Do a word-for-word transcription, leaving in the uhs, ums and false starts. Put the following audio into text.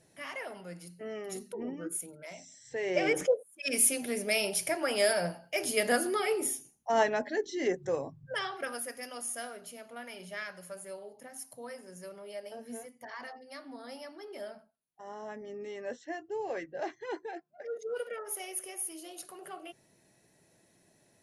Caramba, de de tudo, Uhum. assim, né. Eu Sei. esqueci simplesmente que amanhã é Dia das Mães. Ai, não acredito. Não, pra você ter noção, eu tinha planejado fazer outras coisas, eu não ia nem Aham. visitar a minha mãe amanhã. Ai, menina, você é doida. Eu juro pra você, esqueci. Gente, como que alguém